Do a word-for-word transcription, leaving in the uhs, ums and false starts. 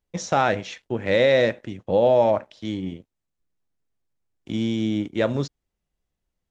mensagens, tipo rap, rock e, e a música